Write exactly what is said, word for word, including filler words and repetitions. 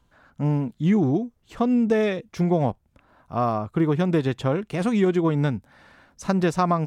음, 이후 현대중공업 아, 그리고 현대제철 계속 이어지고 있는 산재 사망